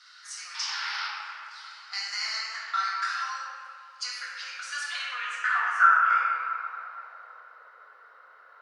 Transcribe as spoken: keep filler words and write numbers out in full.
See material. And then I coat different papers. This paper is Kozo paper.